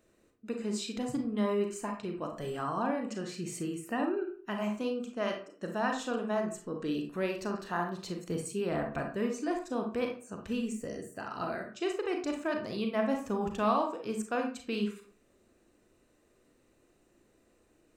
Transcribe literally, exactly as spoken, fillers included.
because she doesn't know exactly what they are until she sees them. And I think that the virtual events will be a great alternative this year, but those little bits or pieces that are just a bit different that you never thought of is going to be